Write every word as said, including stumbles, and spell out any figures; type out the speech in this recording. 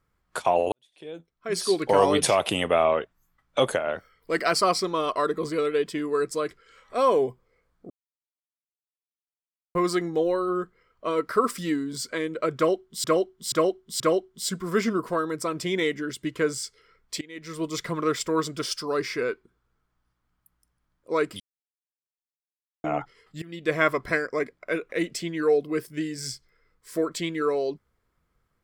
college kid? High school to college. Or are we talking about... Okay. Like, I saw some uh, articles the other day, too, where it's like, oh, imposing more uh, curfews and adult, adult, adult, adult supervision requirements on teenagers because teenagers will just come into their stores and destroy shit. Like, yeah. You need to have a parent, like, an eighteen-year-old with these fourteen-year-old